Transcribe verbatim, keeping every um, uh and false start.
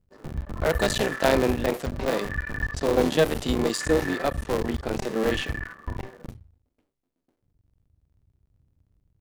are a question of time and length of play, so longevity may still be up for reconsideration.